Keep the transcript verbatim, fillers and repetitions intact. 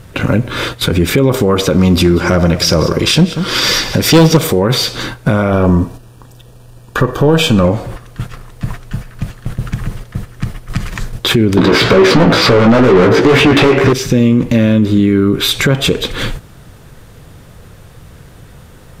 Right? So if you feel a force, that means you have an acceleration. It feels the force um, proportional to the displacement. So in other words, if you take this thing and you stretch it,